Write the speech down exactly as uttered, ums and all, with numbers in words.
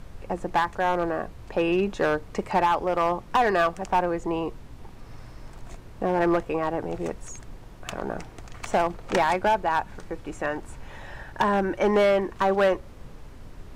as a background on a page, or to cut out little, I don't know, I thought it was neat. Now that I'm looking at it, maybe it's, I don't know. So yeah, I grabbed that for fifty cents. Um, and then I went